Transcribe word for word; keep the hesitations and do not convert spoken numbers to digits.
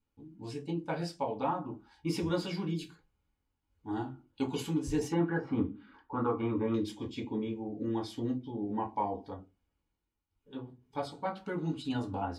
Você tem que estar respaldado em segurança jurídica. Não é? Eu costumo dizer sempre assim, quando alguém vem discutir comigo um assunto, uma pauta, eu faço quatro perguntinhas básicas.